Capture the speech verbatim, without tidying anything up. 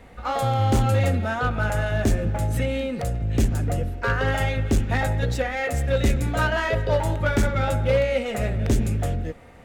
All in my mind, seen, and if I have the chance to live my life over again.